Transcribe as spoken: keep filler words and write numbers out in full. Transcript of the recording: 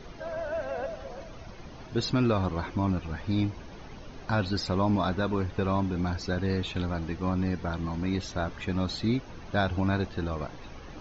بسم الله الرحمن الرحیم. عرض سلام و ادب و احترام به محضر شنوندگان برنامه سبکشناسی در هنر تلاوت.